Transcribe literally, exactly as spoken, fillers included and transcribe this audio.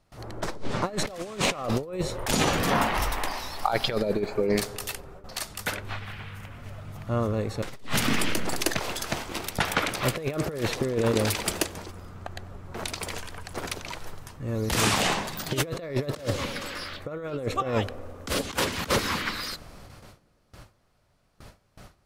I just got one shot, boys. I killed that dude for you. I don't think so. I think I'm pretty screwed anyway. Yeah, we can. He's right there, he's right there. Run around there, spraying.